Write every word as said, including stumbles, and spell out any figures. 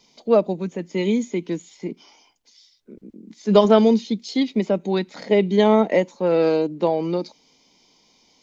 trouve à propos de cette série, c'est que c'est, c'est dans un monde fictif, mais ça pourrait très bien être euh, dans notre